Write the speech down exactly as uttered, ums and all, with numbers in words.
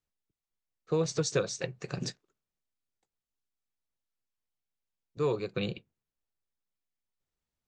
投資としてはしたいって感じ。どう逆に。